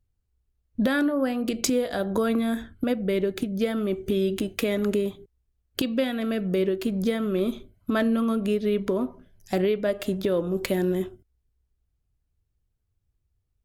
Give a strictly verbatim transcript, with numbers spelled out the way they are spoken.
Dano weng gitye agonya me bedo ki jami piigi kengi ki bene me bedo ki jami ma nongo giribo ariba ki jo mukene.